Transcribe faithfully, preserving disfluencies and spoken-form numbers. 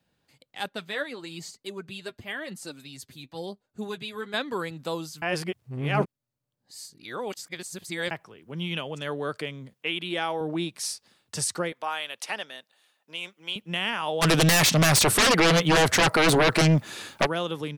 At the very least, it would be the parents of these people who would be remembering those. Yeah. Exactly. When you, you know, when they're working eighty-hour weeks to scrape by in a tenement, now, under the National Master Freight Agreement, you have truckers working a relatively